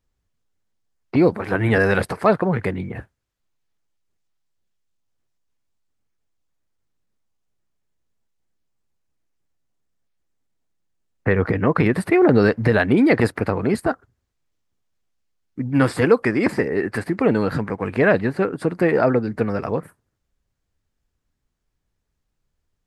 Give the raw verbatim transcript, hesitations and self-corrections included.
Tío, pues la niña de The Last of Us, ¿cómo que qué niña? Pero que no, que yo te estoy hablando de, de la niña que es protagonista. No sé lo que dice, te estoy poniendo un ejemplo cualquiera. Yo so- solo te hablo del tono de la voz.